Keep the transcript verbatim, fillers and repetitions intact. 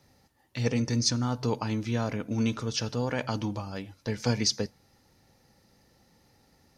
Era intenzionato a inviare un incrociatore a Dubai per far rispettare